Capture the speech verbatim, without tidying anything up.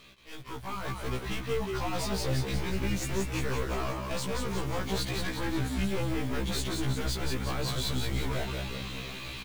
and provide for the people, causes, and communities they care about, as one of the largest integrated fee-only registered investment advisors in the U S